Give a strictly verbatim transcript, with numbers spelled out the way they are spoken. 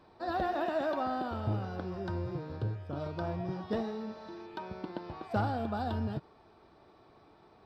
सबन के सबन